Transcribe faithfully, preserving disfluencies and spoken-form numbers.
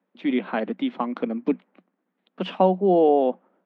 距离海的地方可能不不超过